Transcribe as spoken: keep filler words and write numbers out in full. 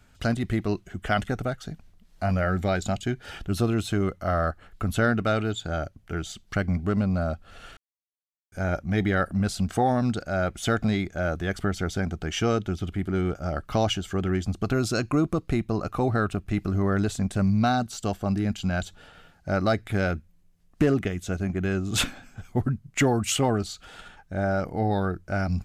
plenty of people who can't get the vaccine and are advised not to. There's others who are concerned about it. Uh, there's pregnant women uh, uh, maybe are misinformed. Uh, certainly uh, the experts are saying that they should. There's other people who are cautious for other reasons. But there's a group of people, a cohort of people who are listening to mad stuff on the internet, uh, like uh, Bill Gates, I think it is, or George Soros, uh, or um,